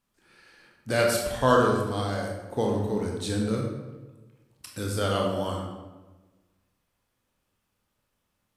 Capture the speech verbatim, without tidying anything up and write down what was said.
That's part of my quote unquote agenda, is that I want